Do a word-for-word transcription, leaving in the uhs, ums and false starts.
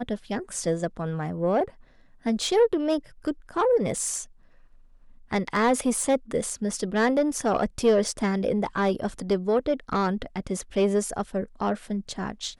lot of youngsters upon my word, and sure to make good colonists." And as he said this, Mister Brandon saw a tear stand in the eye of the devoted aunt at his praises of her orphan charge.